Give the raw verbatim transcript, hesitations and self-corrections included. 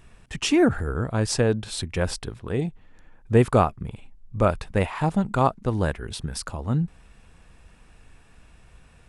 To cheer her, I said suggestively, "They've got me, but they haven't got the letters, Miss Cullen."